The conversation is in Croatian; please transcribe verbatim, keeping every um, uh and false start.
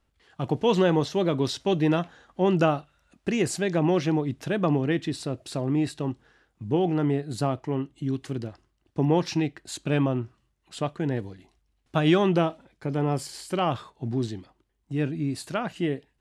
Ako poznajemo svoga Gospodina, onda prije svega možemo i trebamo reći sa psalmistom: Bog nam je zaklon i utvrda, pomoćnik spreman u svakoj nevolji. Pa i onda kada nas strah obuzima. Jer i strah je